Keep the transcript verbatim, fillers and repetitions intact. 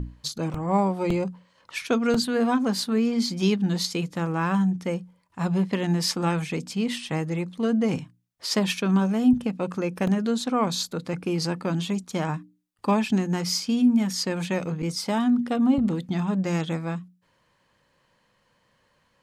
здоровою, щоб розвивала свої здібності й таланти, аби принесла в житті щедрі плоди. Все, що маленьке, покликане до зросту, такий закон життя. Кожне насіння – це вже обіцянка майбутнього дерева.